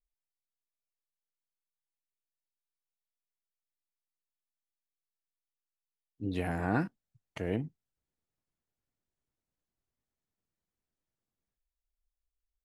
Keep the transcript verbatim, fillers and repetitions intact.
Ya. Ok.